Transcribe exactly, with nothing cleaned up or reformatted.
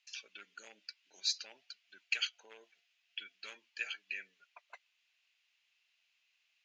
de Gand Gostant, de Kharkov, de Dantergem.